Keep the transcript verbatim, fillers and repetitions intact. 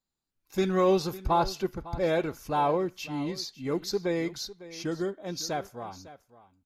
Thin rolls of pasta prepared of flour, cheese, yolks of eggs, sugar, and saffron.